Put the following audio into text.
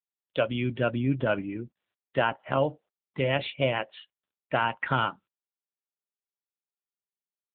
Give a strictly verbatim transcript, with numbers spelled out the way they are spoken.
w w w dot health dash hats dot com.